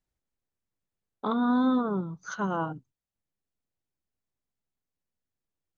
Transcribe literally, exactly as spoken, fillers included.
อ๋อค่ะ